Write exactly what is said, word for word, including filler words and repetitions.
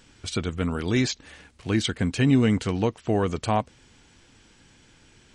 that have been released. Police are continuing to look for the top